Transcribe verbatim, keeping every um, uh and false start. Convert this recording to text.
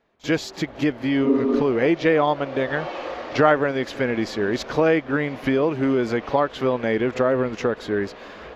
Just to give you a clue, A J Allmendinger, driver in the Xfinity Series. Clay Greenfield, who is a Clarksville native, driver in the Truck Series.